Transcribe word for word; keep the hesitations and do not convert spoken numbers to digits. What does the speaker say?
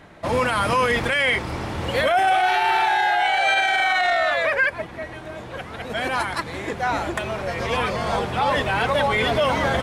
Una, dos y tres. Espera.